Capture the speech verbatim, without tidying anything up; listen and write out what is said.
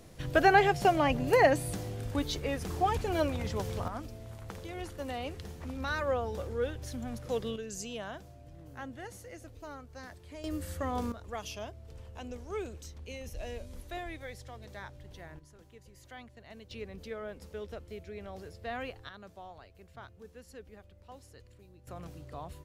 But then I have some like this, which is quite an unusual plant. Here is the name, marrow root, sometimes called luzia. And this is a plant that came from Russia. And the root is a very, very strong adaptogen. So it gives you strength and energy and endurance, builds up the adrenals. It's very anabolic. In fact, with this herb, you have to pulse it three weeks on, a week off.